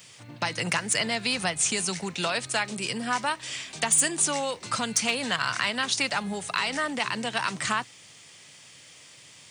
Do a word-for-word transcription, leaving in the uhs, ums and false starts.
bald in ganz N R W, weil es hier so gut läuft, sagen die Inhaber. Das sind so Container. Einer steht am Hof Einern, der andere am Kart.